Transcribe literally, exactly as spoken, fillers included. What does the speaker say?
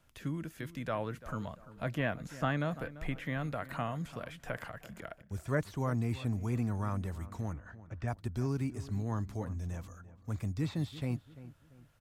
two to fifty dollars per month. Again, sign up at patreon.com slash techhockeyguy. With threats to our nation waiting around every corner, adaptability is more important than ever. When conditions change...